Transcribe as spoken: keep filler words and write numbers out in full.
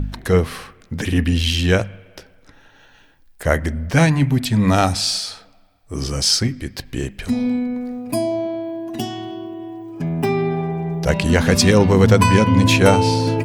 веков дребезжат, когда-нибудь и нас засыпет пепел. Так я хотел бы в этот бедный час